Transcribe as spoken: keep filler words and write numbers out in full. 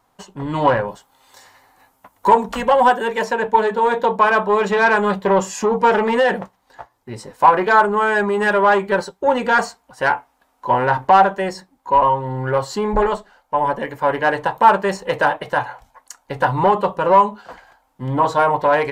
nuevos. ¿Con qué vamos a tener que hacer después de todo esto para poder llegar a nuestro super minero? Dice, fabricar nueve Miner Bikers únicas, o sea, con las partes, con los símbolos, vamos a tener que fabricar estas partes, estas, estas, estas motos, perdón. No sabemos todavía